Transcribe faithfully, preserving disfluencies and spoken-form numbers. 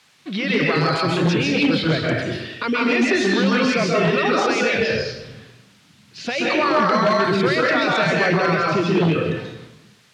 Get it right from the team's perspective. I mean, I mean this, this is really something. I'm not saying this. Saquon Barkley, the franchise tag right now is ten million dollars.